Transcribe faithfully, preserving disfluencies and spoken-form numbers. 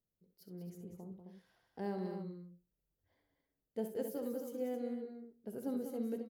zum nächsten Punkt. Ähm, das ist so ein bisschen, das ist so ein bisschen mit